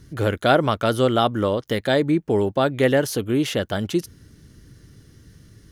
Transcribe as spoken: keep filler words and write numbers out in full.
घरकार म्हाका जो लाबलो तेकाय बी पळोवपाक गेल्यार सगळी शेतांचीच